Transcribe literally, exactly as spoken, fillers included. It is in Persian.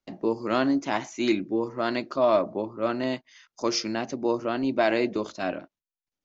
بحران تحصیل، بحران کار، بحران خشونت، بحرانی برای دختران